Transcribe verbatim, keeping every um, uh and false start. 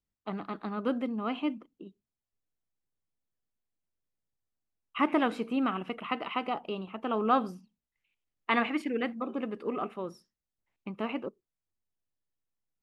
انا انا أنا ضد ان واحد ي- حتى لو شتيمة على فكرة، حاجة حاجة يعني، حتى لو لفظ. انا ما بحبش الولاد برضو اللي بتقول الفاظ. انت واحد.